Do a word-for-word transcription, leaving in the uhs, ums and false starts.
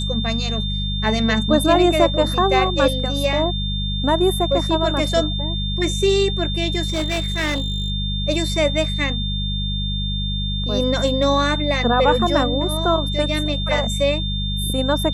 compañeros. Además, pues no nadie se ha quejado más que día. Usted. Nadie se ha pues quejado sí, porque más son, que usted. Pues sí, porque ellos se dejan, ellos se dejan pues, y no y no hablan. Trabajan pero yo a gusto. No, yo ya me cansé. Si no se